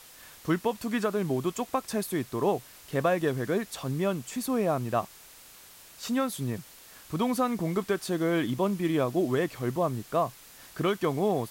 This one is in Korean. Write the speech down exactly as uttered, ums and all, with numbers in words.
불법 투기자들 모두 쪽박 찰 수 있도록 개발 계획을 전면 취소해야 합니다. 신현수님, 부동산 공급 대책을 이번 비리하고 왜 결부합니까? 그럴 경우